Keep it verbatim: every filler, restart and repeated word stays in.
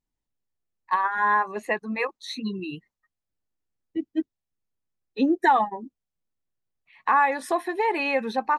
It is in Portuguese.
Ah, você é do meu time. Então, ah, eu sou fevereiro, já